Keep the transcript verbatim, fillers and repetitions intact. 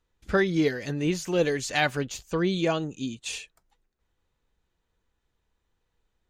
per year, and these litters average three young each.